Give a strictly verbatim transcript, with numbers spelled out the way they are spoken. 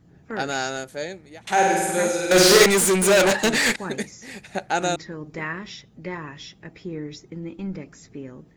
انا انا فاهم يا حارس نشيني الزنزانة انا until dash dash appears in the index field.